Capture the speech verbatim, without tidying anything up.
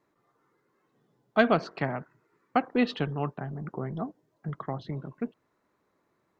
I was scared, but wasted no time in going out and crossing the bridge.